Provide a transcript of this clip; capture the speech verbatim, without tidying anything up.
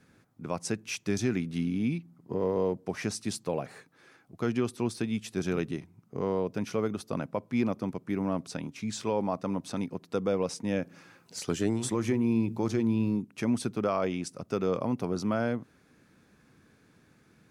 dvacet čtyři lidí po šesti stolech. U každého stolu sedí čtyři lidi. Ten člověk dostane papír, na tom papíru má napsané číslo, má tam napsaný od tebe vlastně složení, složení koření, čemu se to dá jíst a tedy. A on to vezme.